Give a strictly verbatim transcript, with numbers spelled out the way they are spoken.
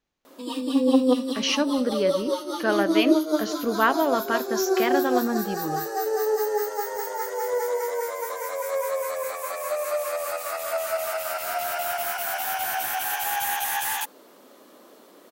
Això voldria dir que la dent es trobava a la part esquerra de la mandíbula.